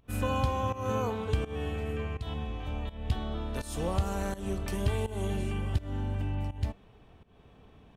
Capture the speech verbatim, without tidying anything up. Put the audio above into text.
for me. That's why you came.